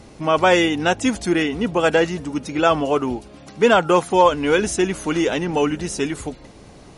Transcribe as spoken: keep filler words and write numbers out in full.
kumaba ye Natif Touré ni Bagadaji dugutigila mɔgɔ do bena dɔ fɔ Noël seli foli ani Mauludi seli fo